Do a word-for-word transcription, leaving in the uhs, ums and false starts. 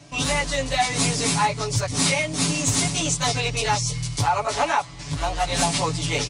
Legendary music icons sa Gen T cities ng Pilipinas para maghanap ng kanilang protege.